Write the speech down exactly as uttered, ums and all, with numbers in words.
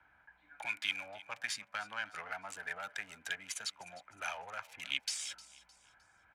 Continuó participando en programas de debate y entrevistas como "La Hora Phillips".